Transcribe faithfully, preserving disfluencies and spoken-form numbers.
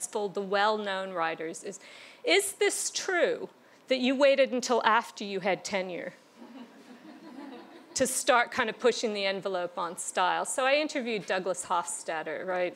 the well-known writers is, is this true that you waited until after you had tenure to start kind of pushing the envelope on style? So I interviewed Douglas Hofstadter, right,